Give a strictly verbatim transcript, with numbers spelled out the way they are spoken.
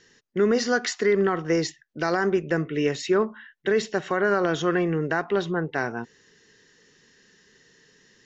Només l'extrem nord-est de l'àmbit d'ampliació resta fora de la zona inundable esmentada.